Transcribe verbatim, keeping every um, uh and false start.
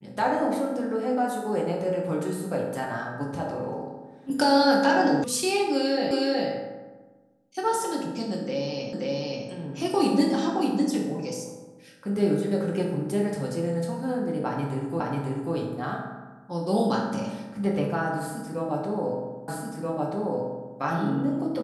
다른 옵션들로 해가지고 얘네들을 벌 줄 수가 있잖아. 못하도록. 그러니까 다른 옵 시행을 해봤으면 좋겠는데 네, 음. 하고 있는 하고 있는지 모르겠어. 근데 요즘에 그렇게 범죄를 저지르는 청소년들이 많이 늘고 많이 늘고 있나? 어 너무 많대. 근데 내가 뉴스 들어가도 뉴스 들어가도 많은 음. 것도